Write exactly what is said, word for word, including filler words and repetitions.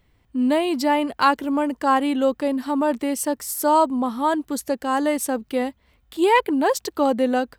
नहि जानि आक्रमणकारीलोकनि हमर देशक सभ महान पुस्तकालयसभकेँ किएक नष्ट कऽ देलक।